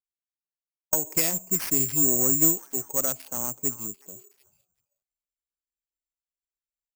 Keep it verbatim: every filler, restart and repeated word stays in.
Qualquer que seja o olho, o coração acredita.